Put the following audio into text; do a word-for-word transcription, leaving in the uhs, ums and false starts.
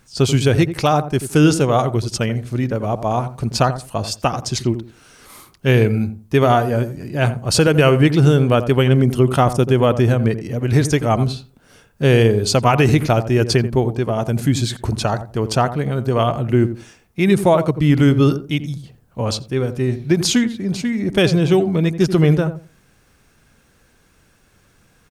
så synes jeg helt klart, det fedeste var at gå til træning, fordi der var bare kontakt fra start til slut. Øhm, det var, ja, ja, og selvom jeg i virkeligheden var, det var en af mine drivkræfter, det var det her med, jeg vil helst ikke rammes. Øh, så var det helt klart det, jeg tændte på, det var den fysiske kontakt, det var tacklingerne, det var at løbe ind i folk og blive løbet ind i også. Det var det, lidt sygt, en syg fascination, men ikke desto mindre.